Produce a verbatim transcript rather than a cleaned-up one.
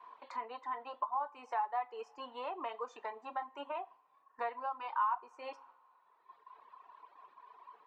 ठंडी ठंडी बहुत ही ज़्यादा टेस्टी ये मैंगो शिकंजी बनती है। गर्मियों में आप इसे